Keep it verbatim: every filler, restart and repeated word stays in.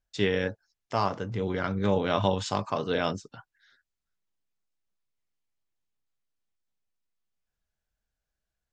煎大的牛羊肉，然后烧烤这样子的。